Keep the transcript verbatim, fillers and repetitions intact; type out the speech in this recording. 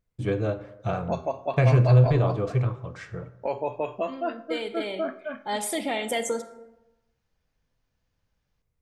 觉得嗯，但是它的味道就非常好吃。嗯，对对，呃，四川人在做